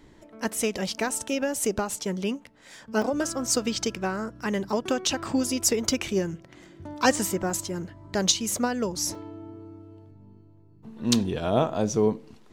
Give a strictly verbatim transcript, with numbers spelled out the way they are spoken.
Erzählt euch Gastgeber Sebastian Link, warum es uns so wichtig war, einen Outdoor-Jacuzzi zu integrieren. Also Sebastian, dann schieß mal los. Ja, also